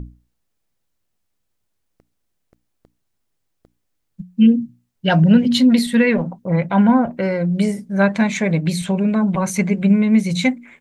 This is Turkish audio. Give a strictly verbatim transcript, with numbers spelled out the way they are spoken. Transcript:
Hı. Ya bunun için bir süre yok. Ee, ama e, biz zaten şöyle bir sorundan bahsedebilmemiz için